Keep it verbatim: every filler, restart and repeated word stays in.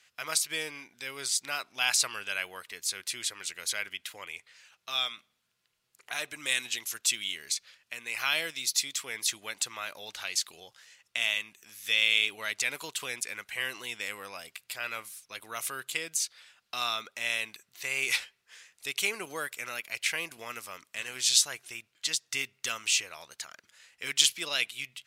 I must have been, there was not last summer that I worked it, so two summers ago, so I had to be twenty. Um, I had been managing for two years, and they hired these two twins who went to my old high school, and they were identical twins, and apparently they were, like, kind of, like, rougher kids, um, and they... They came to work, and, like, I trained one of them, and it was just, like, they just did dumb shit all the time. It would just be, like, you'd,